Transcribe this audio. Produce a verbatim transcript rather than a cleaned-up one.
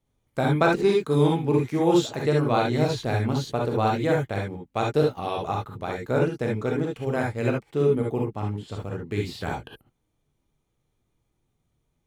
تَمہِ پَتہٕ گٔے کٲم بہٕ رُکیووُس اَتٮ۪ن واریاہَس ٹایمَس پَتہٕ واریاہ ٹایمہٕ پَتہٕ آو اکھ بایکَر تٔمۍ کٔر مےٚ تھوڑا ہیلٕپ تہٕ مےٚ کوٚر پَنُن سفر بیٚیہِ سٹاٹ۔